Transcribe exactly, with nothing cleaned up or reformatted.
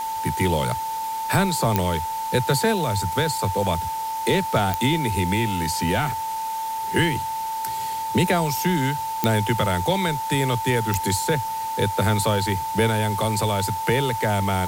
tiloja. Hän sanoi, että sellaiset vessat ovat epäinhimillisiä. Hyi. Mikä on syy näin typerään kommenttiin? No tietysti se, että hän saisi Venäjän kansalaiset pelkäämään